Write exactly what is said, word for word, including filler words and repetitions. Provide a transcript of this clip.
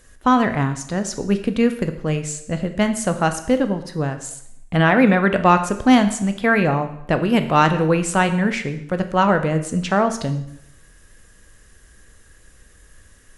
Father asked us what we could do for the place that had been so hospitable to us, and I remembered a box of plants in the carryall that we had bought at a wayside nursery for the flower beds in Charleston.